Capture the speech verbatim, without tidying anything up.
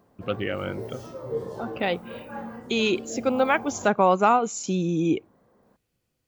praticamente. Ok. E secondo me questa cosa si